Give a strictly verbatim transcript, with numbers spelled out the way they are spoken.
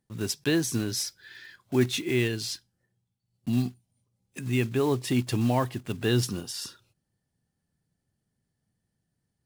of this business, which is m- the ability to market the business.